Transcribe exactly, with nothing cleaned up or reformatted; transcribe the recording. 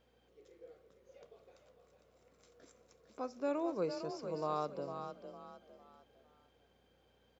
поздоровайся с владом